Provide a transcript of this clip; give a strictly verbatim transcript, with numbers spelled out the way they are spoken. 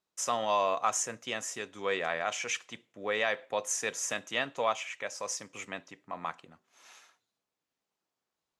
São ao- à sentiência do A I. Achas que tipo o A I pode ser sentiente ou achas que é só simplesmente tipo uma máquina?